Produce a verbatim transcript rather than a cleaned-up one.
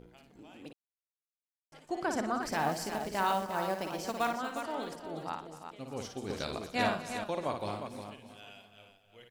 Kuka se maksaa, jos sitä pitää alkaa jotenkin? Se on varmaan aika kallista puuhaa. No vois kuvitella. Ja, ja. Korvaakohan